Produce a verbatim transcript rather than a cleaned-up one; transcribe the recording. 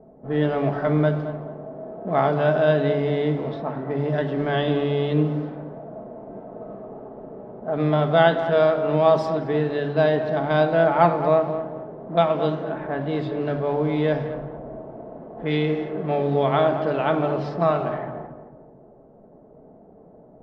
نبينا محمد وعلى آله وصحبه أجمعين. أما بعد، فنواصل بإذن الله تعالى عرض بعض الأحاديث النبوية في موضوعات العمل الصالح.